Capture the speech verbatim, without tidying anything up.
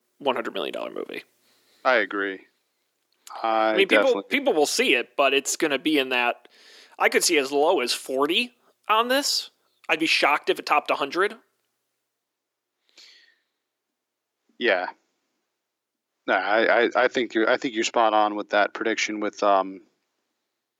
one hundred million dollars movie. I agree. I, I mean, people people will see it, but it's going to be in that. I could see as low as forty on this. I'd be shocked if it topped one hundred. Yeah. No, I, I, I think you're I think you're spot on with that prediction with um